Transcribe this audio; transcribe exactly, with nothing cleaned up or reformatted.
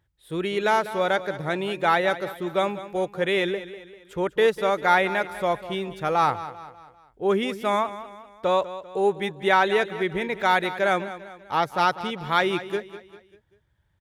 सुरीला स्वरक धनी गायक सुगम पोखरेल छोटेसँ गायनक शौकीन छलाह, ओहिसँ तऽ ओ विद्यालयक विभिन्न कार्यक्रम आ साथी भाइक